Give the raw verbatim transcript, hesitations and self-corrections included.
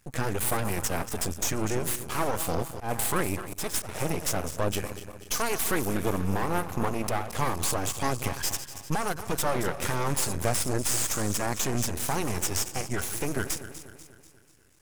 The kind of finance app that's intuitive, powerful, ad-free, takes the headaches out of budgeting. Try it free when you go to monarch money dot com slash podcast. Monarch puts all your accounts, investments, transactions, and finances at your fingertips.